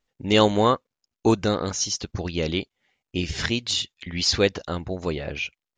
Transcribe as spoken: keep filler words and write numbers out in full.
Néanmoins, Odin insiste pour y aller, et Frigg lui souhaite un bon voyage.